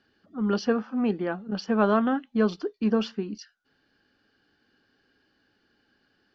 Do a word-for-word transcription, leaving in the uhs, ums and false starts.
Amb la seva família, la seva dona i els i dos fills.